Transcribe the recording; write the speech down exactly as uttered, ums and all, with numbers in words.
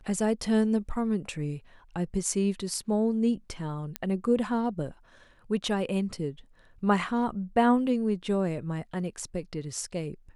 As I turned the promontory, I perceived a small neat town and a good harbour, which I entered, my heart bounding with joy at my unexpected escape.